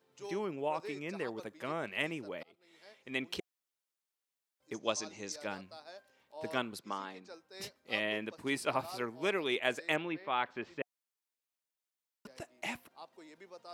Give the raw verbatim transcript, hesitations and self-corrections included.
doing walking in there with a gun anyway? And then it wasn't his gun. The gun was mine. And the police officer literally, as Emily Fox is saying, what the F?